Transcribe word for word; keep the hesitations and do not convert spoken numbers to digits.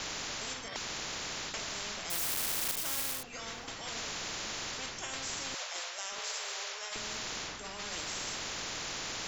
Lee Name as Chung Yong-hong, Pritam Siew and Lau Siew Lang Doris.